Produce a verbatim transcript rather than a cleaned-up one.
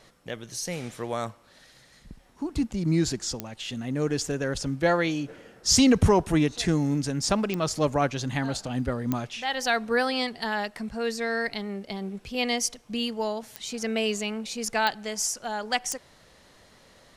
never the same for a while. Who did the music selection? I noticed that there are some very scene-appropriate tunes, and somebody must love Rodgers and Hammerstein very much. That is our brilliant uh, composer and, and pianist, Bea Wolf. She's amazing. She's got this uh, lexicon.